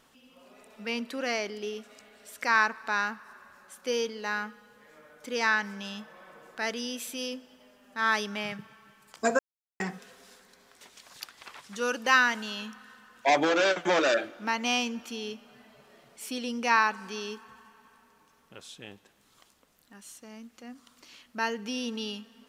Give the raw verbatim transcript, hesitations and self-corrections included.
Venturelli, Scarpa, Stella, Trianni, Parisi, Aime. Giordani. Favorevole. Manenti, Silingardi. Assente. Assente. Baldini.